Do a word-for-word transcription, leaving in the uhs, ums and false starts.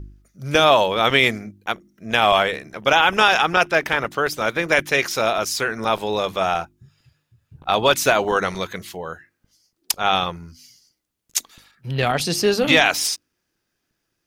No, I mean, I'm, no, I. But I'm not. I'm not that kind of person. I think that takes a, a certain level of uh, uh, what's that word I'm looking for? Um, Narcissism. Yes.